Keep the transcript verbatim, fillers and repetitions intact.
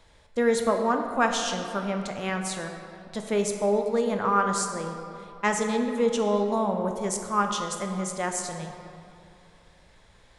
There is but one question for him to answer, to face boldly and honestly, as an individual alone with his conscience and his destiny.